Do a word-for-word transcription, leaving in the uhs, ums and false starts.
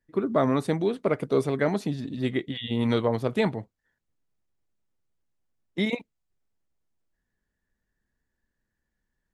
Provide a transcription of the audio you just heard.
vámonos en bus para que todos salgamos y, llegue, y nos vamos al tiempo. Y